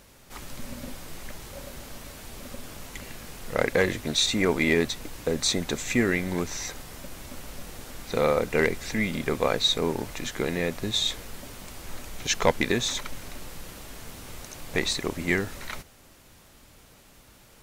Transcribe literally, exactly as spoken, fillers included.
Right, as you can see over here, it's, it's interfering with the Direct three D device, so just go and add this, just copy this, paste it over here,